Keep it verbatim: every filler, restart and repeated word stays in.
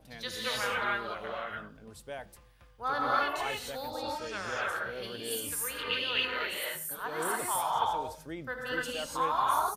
Just around love and, and respect. Well, in my two schools or yes, three areas, got a call for me to solve.